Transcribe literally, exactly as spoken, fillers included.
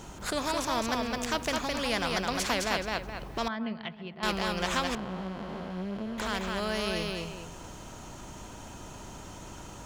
คือห้องซ้อมมันถ้าเป็นห้องเรียนอ่ะมันต้องใช้แบบประมาณหนึ่งอาทิตย์อ่ะมึงแล้วถ้ามึงทันเลย